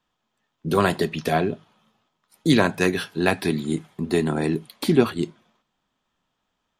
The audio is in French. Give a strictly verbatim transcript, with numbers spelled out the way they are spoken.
Dans la capitale, il intègre l'atelier de Noël Quillerier.